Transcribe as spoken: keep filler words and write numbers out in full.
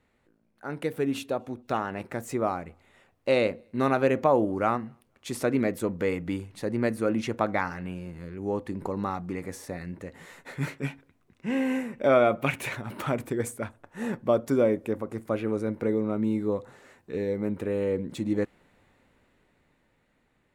anche felicità puttana e cazzi vari, e non avere paura, ci sta di mezzo Baby, ci sta di mezzo Alice Pagani, il vuoto incolmabile che sente. E vabbè, a parte, a parte questa battuta che, che facevo sempre con un amico eh, mentre ci divertivamo.